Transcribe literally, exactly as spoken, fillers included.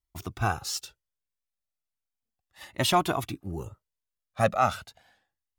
of the past. Er schaute auf die Uhr. Halb acht.